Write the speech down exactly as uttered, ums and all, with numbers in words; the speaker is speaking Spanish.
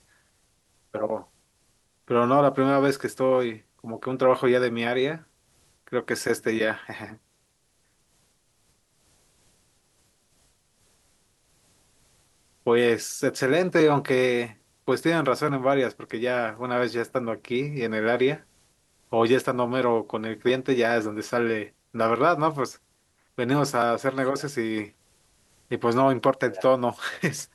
pero, pero no, la primera vez que estoy como que un trabajo ya de mi área, creo que es este ya. Pues excelente, aunque pues tienen razón en varias, porque ya una vez ya estando aquí y en el área, o ya estando mero con el cliente, ya es donde sale la verdad, ¿no? Pues venimos a hacer negocios y, y pues no importa el tono.